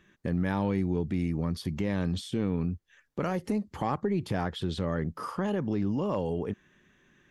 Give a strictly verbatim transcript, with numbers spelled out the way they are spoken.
and Maui will be once again soon. But I think property taxes are incredibly low.